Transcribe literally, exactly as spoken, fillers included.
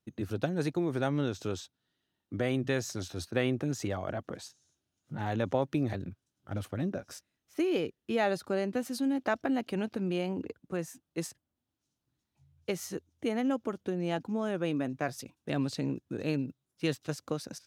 disfrutando así como disfrutamos nuestros veintes, nuestros treintas y ahora pues a darle popping al, a los cuarentas. Sí, y a los cuarentas es una etapa en la que uno también pues es, es tiene la oportunidad como de reinventarse, digamos, en, en ciertas cosas.